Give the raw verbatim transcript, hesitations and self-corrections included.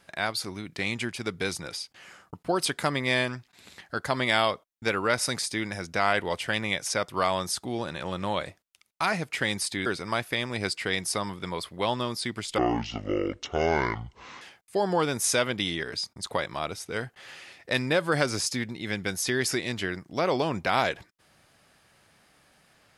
Absolute danger to the business. Reports are coming in, are coming out that a wrestling student has died while training at Seth Rollins School in Illinois. I have trained students, and my family has trained some of the most well-known superstars of all time for more than seventy years. It's quite modest there. And never has a student even been seriously injured, let alone died.